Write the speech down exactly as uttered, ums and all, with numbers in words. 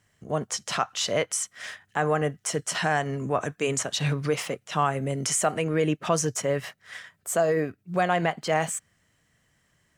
want to touch it. I wanted to turn what had been such a horrific time into something really positive. So when I met Jess,